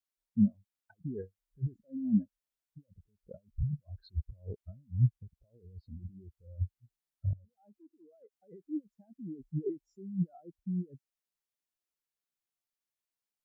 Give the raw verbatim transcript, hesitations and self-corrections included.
you know, idea, because it's dynamic. Yeah, because the I T box is probably, I don't know, it's probably has something to do with, uh, uh, I think you're right. I think what's happening is it's seeing the I P as